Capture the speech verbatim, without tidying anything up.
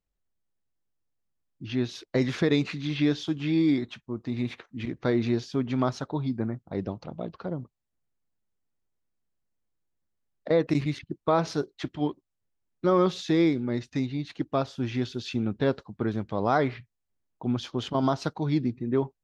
Gesso. É diferente de gesso de. Tipo, tem gente que ge- faz gesso de massa corrida, né? Aí dá um trabalho do caramba. É, tem gente que passa, tipo. Não, eu sei, mas tem gente que passa o gesso assim no teto, como, por exemplo, a laje, como se fosse uma massa corrida, entendeu?